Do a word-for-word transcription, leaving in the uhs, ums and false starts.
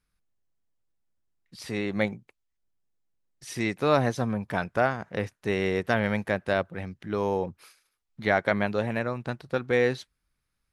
Sí, me, en- sí, todas esas me encanta. Este, también me encanta, por ejemplo, ya cambiando de género un tanto tal vez.